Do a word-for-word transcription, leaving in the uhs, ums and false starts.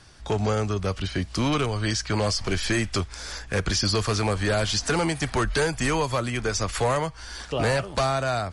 comando da prefeitura, uma vez que o nosso prefeito é, precisou fazer uma viagem extremamente importante, eu avalio dessa forma, claro, né, para